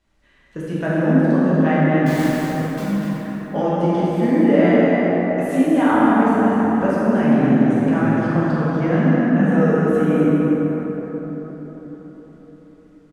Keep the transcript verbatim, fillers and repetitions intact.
Das ist die Vernunft und der freie Wille. Und die Gefühle sind ja auch ein bisschen was, was Uneingelemmes. Die kann man nicht kontrollieren. Also sie